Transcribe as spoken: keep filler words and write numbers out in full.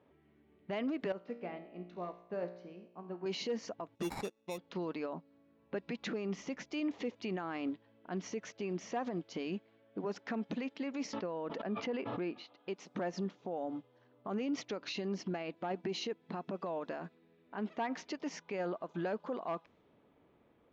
Then we built again in twelve thirty on the wishes of Bishop Volturio, but between sixteen fifty-nine and sixteen seventy it was completely restored until it reached its present form on the instructions made by Bishop Pappagoda, and thanks to the skill of local architects